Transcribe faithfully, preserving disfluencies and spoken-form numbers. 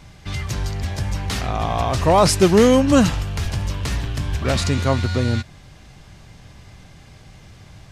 Uh, across the room, resting comfortably in